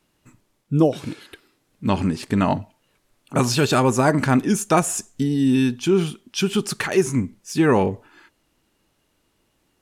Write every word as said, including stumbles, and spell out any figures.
Noch nicht. Noch nicht, genau. Was ich euch aber sagen kann, ist, dass Jujutsu Kaisen Zero